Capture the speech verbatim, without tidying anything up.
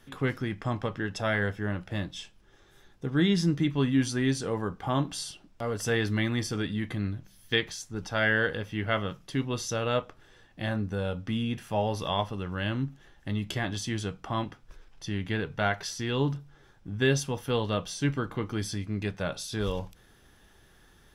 quickly pump up your tire if you're in a pinch. The reason people use these over pumps, I would say, is mainly so that you can fix the tire if you have a tubeless setup and the bead falls off of the rim and you can't just use a pump to get it back sealed. This will fill it up super quickly so you can get that seal.